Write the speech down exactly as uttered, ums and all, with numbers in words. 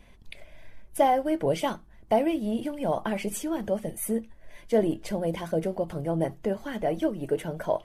在微博上，白瑞怡拥有二十七万多粉丝，这里成为她和中国朋友们对话的又一个窗口。